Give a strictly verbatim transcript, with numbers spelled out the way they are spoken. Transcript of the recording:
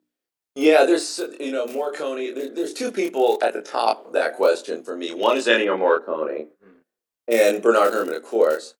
Yeah, there's, you know, Morricone, there, there's two people at the top of that question for me. One is Ennio Morricone, and Bernard Herrmann, of course.